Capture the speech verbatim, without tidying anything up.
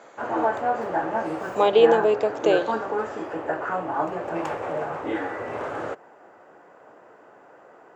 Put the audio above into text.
Малиновый коктейль.